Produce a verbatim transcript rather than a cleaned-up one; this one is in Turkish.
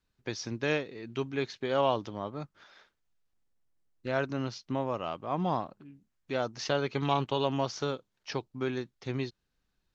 Tepesinde e, dubleks bir ev aldım abi. Yerden ısıtma var abi ama ya dışarıdaki mantolaması çok böyle temiz